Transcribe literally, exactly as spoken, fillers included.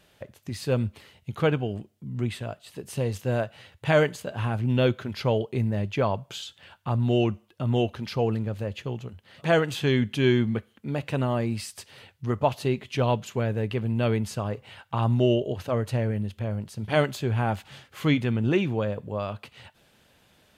This um, incredible research that says that parents that have no control in their jobs are more are more controlling of their children. Parents who do me- mechanized, robotic jobs where they're given no insight are more authoritarian as parents. And parents who have freedom and leeway at work